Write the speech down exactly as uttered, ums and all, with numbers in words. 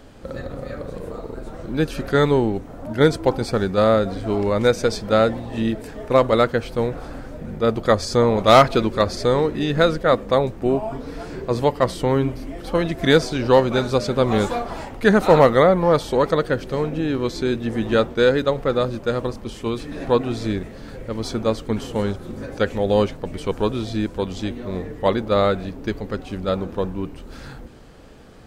uh, identificando grandes potencialidades ou a necessidade de trabalhar a questão da educação, da arte educação e resgatar um pouco as vocações, principalmente de crianças e jovens dentro dos assentamentos. Porque reforma agrária não é só aquela questão de você dividir a terra e dar um pedaço de terra para as pessoas produzirem. É você dar as condições tecnológicas para a pessoa produzir, produzir com qualidade, ter competitividade no produto.